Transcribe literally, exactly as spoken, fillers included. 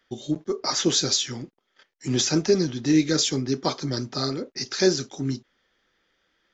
Groupe association, une centaine de délégations départementales et treize comités.